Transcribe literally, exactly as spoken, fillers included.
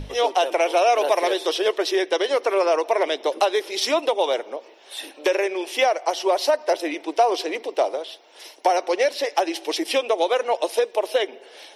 a trasladar ao Parlamento, señor presidente, veño a trasladar ao Parlamento a decisión do Goberno de renunciar ás súas actas de diputados e diputadas para poñerse a disposición do Goberno o cen por cen.